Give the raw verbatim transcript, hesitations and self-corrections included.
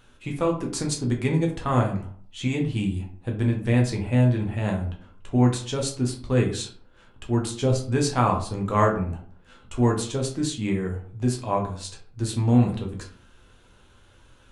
He felt that since the beginning of time she and he had been advancing hand in hand towards just this place, towards just this house and garden, towards just this year, this August, this moment of